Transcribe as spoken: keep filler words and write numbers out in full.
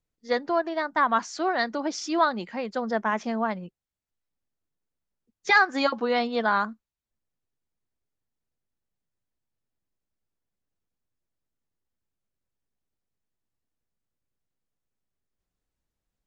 人多力量大嘛，所有人都会希望你可以中这八千万，你这样子又不愿意啦。